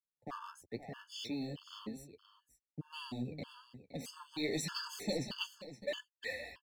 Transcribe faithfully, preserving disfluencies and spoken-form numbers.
because she is me and fears.